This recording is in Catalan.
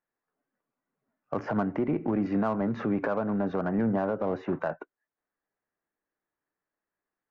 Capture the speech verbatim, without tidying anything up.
El cementiri originalment s'ubicava en una zona allunyada de la ciutat.